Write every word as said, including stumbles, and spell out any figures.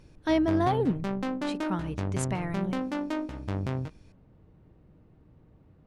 I am alone, she cried despairingly.